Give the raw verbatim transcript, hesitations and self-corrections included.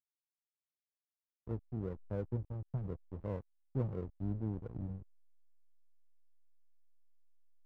这次有开电风扇的时候，用耳机录了音。